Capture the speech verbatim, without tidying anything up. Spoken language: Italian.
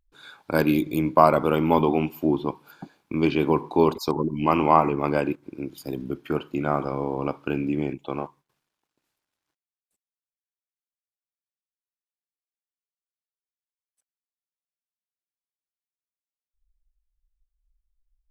magari impara però in modo confuso, invece col corso, con un manuale, magari mm, sarebbe più ordinato l'apprendimento, no?